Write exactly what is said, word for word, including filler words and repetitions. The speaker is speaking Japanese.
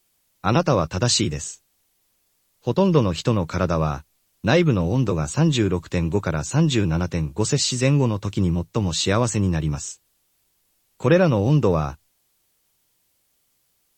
あなたは正しいです。ほとんどの人の体は、内部の温度が さんじゅうろくてんご から さんじゅうななてんご 摂氏前後の時に最も幸せになります。これらの温度は、